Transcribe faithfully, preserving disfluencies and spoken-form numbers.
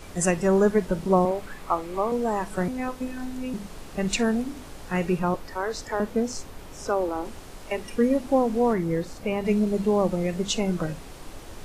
As I delivered the blow, a low laugh rang out behind me, and turning, I beheld Tarstarchus, Sola, and three or four warriors standing in the doorway of the chamber.